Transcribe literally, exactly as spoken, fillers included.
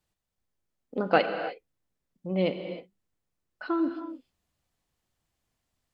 なんか、ね、関